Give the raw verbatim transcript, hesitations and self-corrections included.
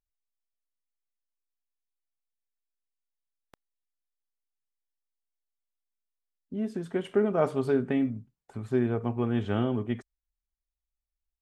Isso, isso que eu ia te perguntar, se você tem, se vocês já estão planejando, o que que